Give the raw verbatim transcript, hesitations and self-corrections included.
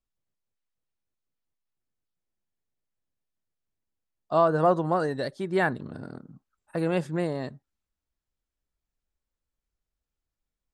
اه ده برضه ما- ده اكيد يعني ما... حاجه مية في المية يعني.